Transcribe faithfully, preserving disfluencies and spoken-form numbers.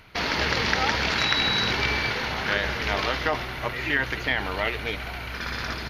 Okay, now look up, up here at the camera, right at me.